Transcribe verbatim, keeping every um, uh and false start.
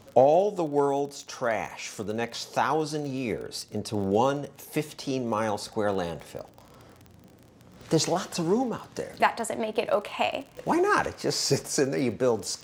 all the world's trash for the next thousand years into one fifteen mile square landfill. There's lots of room out there. That doesn't make it okay. Why not? It just sits in there. You build